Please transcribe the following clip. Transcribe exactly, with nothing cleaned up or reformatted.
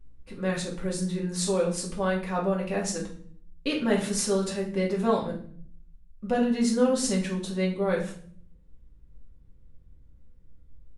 matter present in the soil supplying carbonic acid. It may facilitate their development, but it is not essential to their growth.